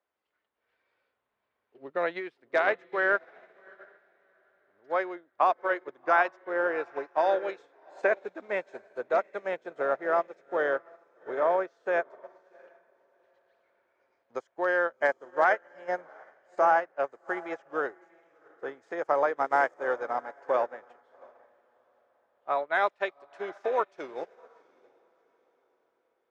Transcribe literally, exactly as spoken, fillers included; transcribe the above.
We're going to use the guide square. The way we operate with the guide square is we always set the dimensions. The duct dimensions are here on the square. We always set the square at the right-hand side of the previous groove. So you can see if I lay my knife there, then I'm at twelve inches. I'll now take the two four tool